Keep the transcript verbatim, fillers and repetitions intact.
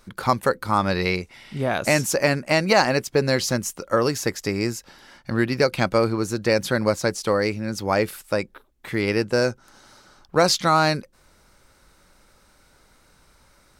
comfort comedy. Yes. And and and yeah, and it's been there since the early sixties. And Rudy Del Campo, who was a dancer in West Side Story, he and his wife like created the restaurant.